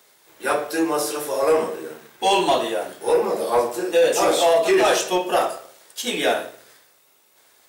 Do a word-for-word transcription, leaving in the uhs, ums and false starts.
Yaptığı masrafı alamadı yani. Olmadı yani. Olmadı. Altı evet, taş, çünkü altı taş, toprak, kil yani.